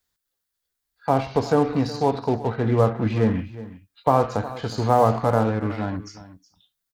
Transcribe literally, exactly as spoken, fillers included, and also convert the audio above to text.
Twarz posępnie słodką pochyliła ku ziemi, w palcach przesuwała korale różańca.